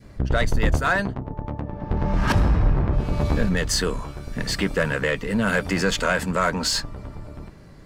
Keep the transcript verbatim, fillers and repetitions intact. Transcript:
Steigst du jetzt ein? Hör mir zu. Es gibt eine Welt innerhalb dieses Streifenwagens